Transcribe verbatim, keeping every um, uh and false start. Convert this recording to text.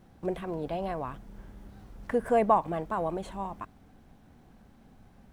มันทำงี้ได้ไงวะคือเคยบอกมันเปล่าว่าไม่ชอบอะ